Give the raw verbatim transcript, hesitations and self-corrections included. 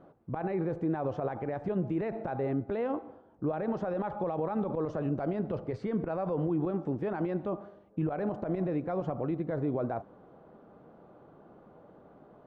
van a ir destinados a la creación directa de empleo. Lo haremos además colaborando con los ayuntamientos, que siempre ha dado muy buen funcionamiento, y lo haremos también dedicados a políticas de igualdad.